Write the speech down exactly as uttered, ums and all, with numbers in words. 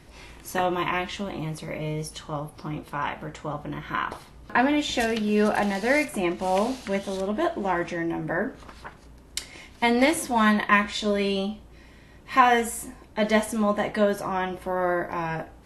So my actual answer is twelve point five or twelve and a half. I'm going to show you another example with a little bit larger number. And this one actually has a decimal that goes on for uh,